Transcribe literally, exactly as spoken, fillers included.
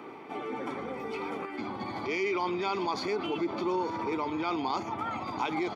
এই রমজান মাসের পবিত্র এই রমজান মাস আজকে